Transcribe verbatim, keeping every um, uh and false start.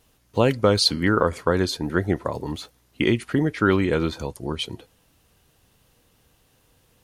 Plagued by severe arthritis and drinking problems, he aged prematurely as his health worsened.